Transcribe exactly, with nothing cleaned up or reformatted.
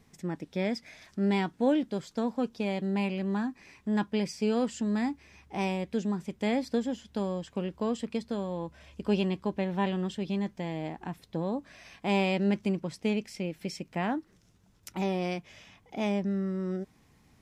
με απόλυτο στόχο και μέλημα να πλαισιώσουμε ε, τους μαθητές τόσο στο σχολικό όσο και στο οικογενειακό περιβάλλον όσο γίνεται αυτό, ε, με την υποστήριξη φυσικά. Ε, ε,